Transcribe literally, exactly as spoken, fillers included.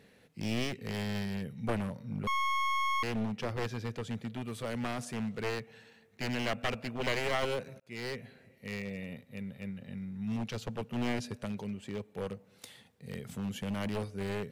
Y eh, bueno, lo que muchas veces estos institutos además siempre tienen la particularidad que eh, en, en, en muchas oportunidades están conducidos por eh, funcionarios de